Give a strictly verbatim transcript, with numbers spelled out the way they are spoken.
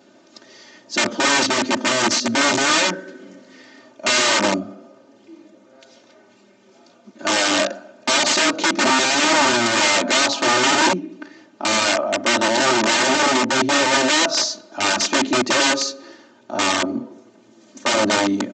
So please make your plans to be here. Um, uh, also keep in mind the uh, gospel reading. Uh, our brother Aaron Wagner will be here with us, uh, speaking to us um, for the